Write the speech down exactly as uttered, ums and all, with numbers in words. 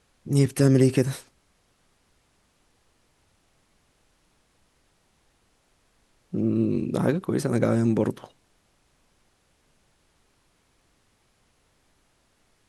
ايه بتعمل ايه كده؟ مم، ده حاجة كويسة، انا جعان برضه.